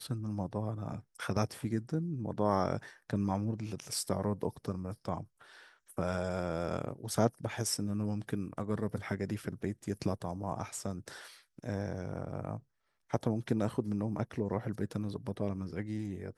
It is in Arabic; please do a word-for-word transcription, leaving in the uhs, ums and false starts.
بس ان الموضوع انا اتخدعت فيه جدا. الموضوع كان معمول للاستعراض اكتر من الطعم. ف وساعات بحس ان انا ممكن اجرب الحاجة دي في البيت يطلع طعمها احسن. أه... حتى ممكن اخد منهم اكل واروح البيت انا اظبطه على مزاجي